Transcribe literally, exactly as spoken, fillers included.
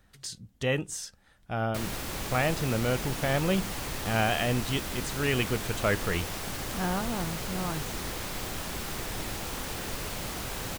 dense um, plant in the myrtle family, uh, and you, it's really good for topiary. Ah, nice.